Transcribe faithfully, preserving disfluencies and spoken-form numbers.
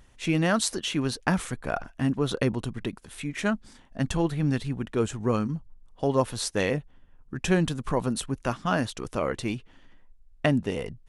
She announced that she was Africa and was able to predict the future, and told him that he would go to Rome, hold office there, return to the province with the highest authority, and there